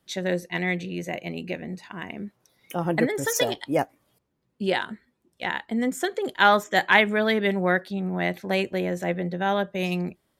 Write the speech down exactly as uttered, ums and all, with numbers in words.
each of those energies at any given time. one hundred percent. And then something, yep. Yeah. Yeah. And then something else that I've really been working with lately as I've been developing